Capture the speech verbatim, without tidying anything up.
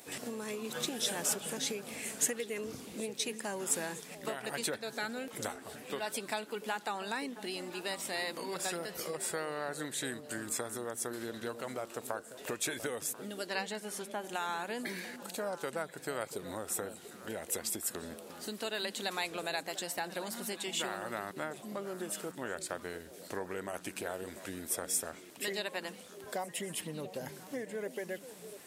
Mai cinci la sută și să vedem din ce cauză. Vă plătiți pe tot anul? Da. Tot. Luați în calcul plata online prin diverse modalități? O să ajung și în privința asta, să vedem. Deocamdată fac procedura asta. Nu vă deranjează să stați la rând? Câteodată, da, câteodată. Mă, să viața, știți cum e. Sunt orele cele mai aglomerate acestea, între unsprezece și... Da, da, dar mă gândesc că nu e așa de problematic chiar în privința asta. Merge repede. Cam cinci minute. Merge repede.